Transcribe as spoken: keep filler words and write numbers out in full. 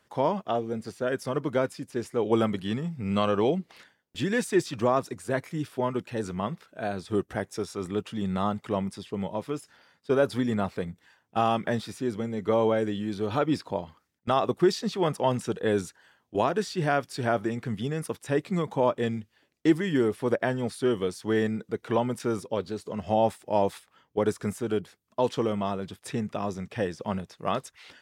car, other than to say it's not a Bugatti, Tesla, or Lamborghini. Not at all. Julia says she drives exactly four hundred kays a month, as her practice is literally nine kilometers from her office. So that's really nothing. Um, and she says when they go away, they use her hubby's car. Now, the question she wants answered is, why does she have to have the inconvenience of taking her car in every year for the annual service when the kilometers are just on half of what is considered ultra low mileage of ten thousand kays on it, right?